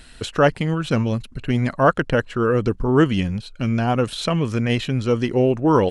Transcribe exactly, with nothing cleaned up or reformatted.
A striking resemblance between the architecture of the Peruvians and that of some of the nations of the Old World